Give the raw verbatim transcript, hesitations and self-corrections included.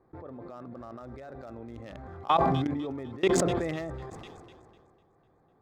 पर मकान बनाना गैर कानूनी है। आप वीडियो में देख सकते हैं